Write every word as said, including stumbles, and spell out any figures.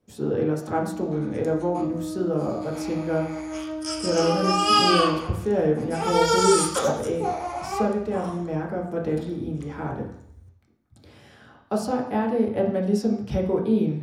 eller strandstolen, eller hvor vi nu sidder og tænker, jeg er underligt på ferie, men jeg har overhovedet ikke slappet af, så er det der, vi mærker, hvordan vi egentlig har det. Og så er det, at man ligesom kan gå en